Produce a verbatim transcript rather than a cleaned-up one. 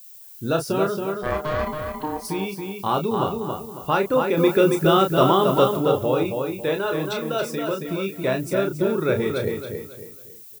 લસણ, સી આદુમાં ફાઇટોકેમિકલ્સના તમામ તત્વો હોય તેના રોજિંદા સેવનથી કેન્સર દૂર રહે છે.